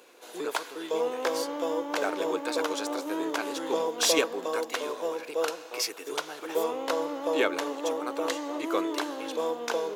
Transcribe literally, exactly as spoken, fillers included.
Una foto de libros. Darle vueltas a cosas trascendentales como si apuntarte yo o la arepa, que se te duerma el brazo. Y hablar mucho con otros y contigo mismo.